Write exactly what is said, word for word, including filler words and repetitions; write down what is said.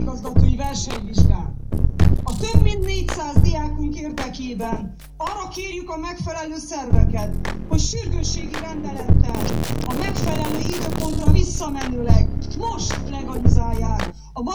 igazgatói versenyvizsgát. A több mint négyszáz diákunk érdekében arra kérjük a megfelelő szerveket, hogy sürgősségi rendelettel a megfelelő időpontra visszamenőleg most legalizálják